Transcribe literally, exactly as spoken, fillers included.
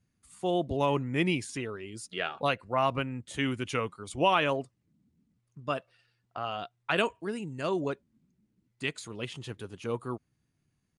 full-blown mini-series, yeah, like Robin two The Joker's Wild. But uh, I don't really know what Dick's relationship to the Joker